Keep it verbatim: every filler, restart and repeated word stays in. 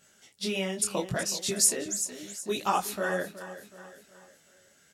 G N's cold pressed juices. We offer